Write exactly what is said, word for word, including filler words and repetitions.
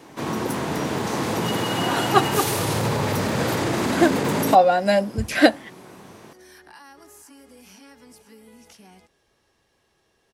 好吧，那这